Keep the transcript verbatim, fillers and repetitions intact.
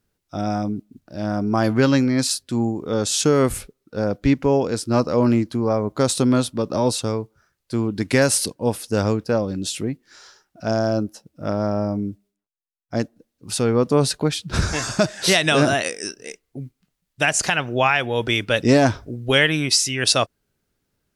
Um, uh, my willingness to uh, serve uh, people is not only to our customers, but also to the guests of the hotel industry. And um, I, sorry, what was the question? yeah, no, yeah. Uh, that's kind of why Wobie, but yeah. where do you see yourself